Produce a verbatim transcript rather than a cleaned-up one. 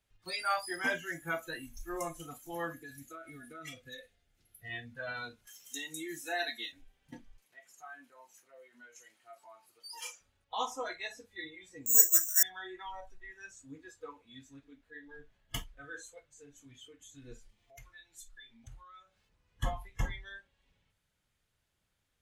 clean off your measuring cup that you threw onto the floor because you thought you were done with it, and uh, then use that again. Next time, don't throw your measuring cup onto the floor. Also, I guess if you're using liquid creamer, you don't have to do this. We just don't use liquid creamer. Ever since we switched to this Borden's Cremora coffee creamer,